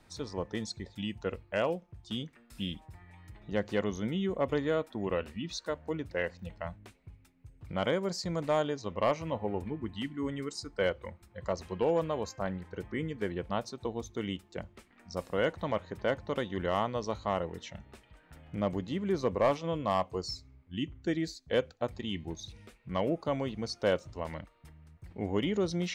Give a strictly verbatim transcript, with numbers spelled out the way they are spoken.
Це з латинських літер Л, Т, П. Як я розумію, абревіатура Львівська політехніка. На реверсі медалі зображено головну будівлю університету, яка збудована в останній третині дев'ятнадцятого століття за проектом архітектора Юліана Захаровича. На будівлі зображено напис «Litteris et Atribus» – науками й мистецтвами. Угорі розміщено